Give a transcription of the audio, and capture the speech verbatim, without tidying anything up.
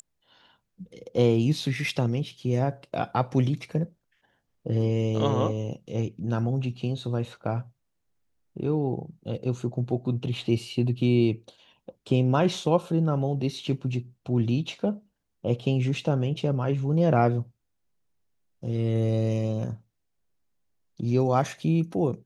É isso justamente que é a, a, a política, né? Aham. É, é na mão de quem isso vai ficar. Eu, é, eu fico um pouco entristecido que quem mais sofre na mão desse tipo de política é quem justamente é mais vulnerável. É, e eu acho que, pô,